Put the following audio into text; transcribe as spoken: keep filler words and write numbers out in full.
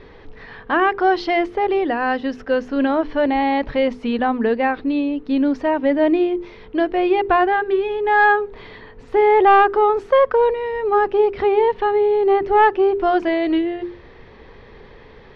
Accrocher ces lilas jusque sous nos fenêtres, et si l'homme bleu garni qui nous servait de nid ne payait pas de mine, c'est là qu'on s'est connu, moi qui criais famine et toi qui posais nu.